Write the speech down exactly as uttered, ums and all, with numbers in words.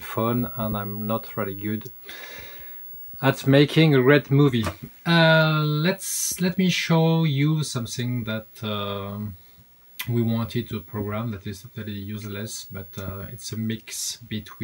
phone, and I'm not really good at making a great movie. Uh, let's let me show you something that uh, we wanted to program that is totally useless, but uh, it's a mix between